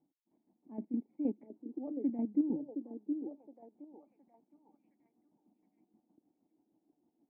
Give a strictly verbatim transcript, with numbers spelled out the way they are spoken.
I feel sick. What should I do? What should I do? What should I do?